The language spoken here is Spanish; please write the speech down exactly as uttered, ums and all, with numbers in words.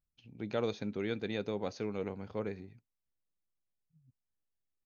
Ricardo Centurión tenía todo para ser uno de los mejores y